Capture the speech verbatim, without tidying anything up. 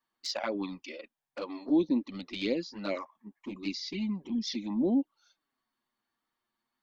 Yesɛa wungal ammud n tmedyazt neɣ n tullisin d usegmu.